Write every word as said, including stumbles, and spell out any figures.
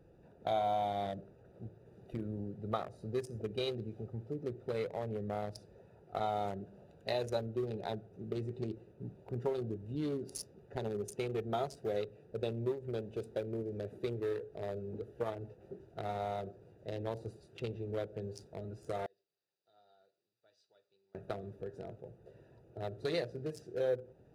uh, to the mouse. So this is the game that you can completely play on your mouse. Um, as I'm doing, I'm basically controlling the view kind of in the standard mouse way, but then movement just by moving my finger on the front, uh, and also changing weapons on the side uh, by swiping my thumb, for example. Um, so yeah, so this uh,